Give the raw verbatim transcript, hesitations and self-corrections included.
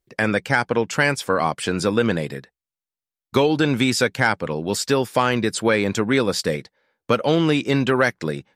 and the capital transfer options eliminated. Golden Visa capital will still find its way into real estate, but only indirectly